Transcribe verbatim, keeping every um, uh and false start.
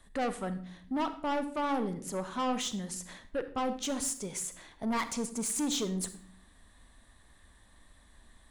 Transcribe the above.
Govern not by violence or harshness, but by justice, and that his decisions